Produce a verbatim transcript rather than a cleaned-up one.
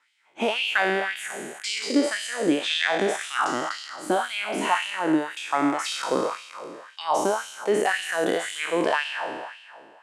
He due to the nature of this hobby, some names have been removed from this tool. Also, this episode is labeled as